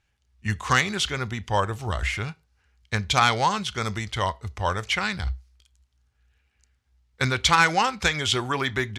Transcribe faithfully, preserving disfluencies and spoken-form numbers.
Ukraine is going to be part of Russia, and Taiwan's going to be ta- part of China. And the Taiwan thing is a really big